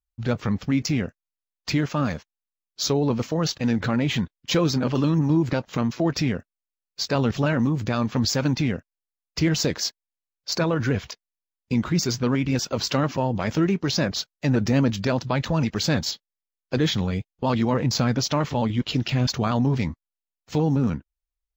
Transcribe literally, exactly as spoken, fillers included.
Up from three tier. Tier five. Soul of the Forest and Incarnation, Chosen of Elune moved up from four tier. Stellar Flare moved down from seven tier. Tier six. Stellar Drift. Increases the radius of starfall by thirty percent, and the damage dealt by twenty percent. Additionally, while you are inside the starfall you can cast while moving. Full Moon.